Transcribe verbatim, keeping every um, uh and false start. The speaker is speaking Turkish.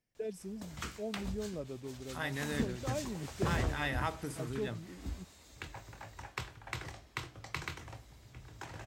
derseniz on milyonla da doldurabilirsiniz. Aynen öyle. Aynı işte. Aynen, aynen haklısınız hocam.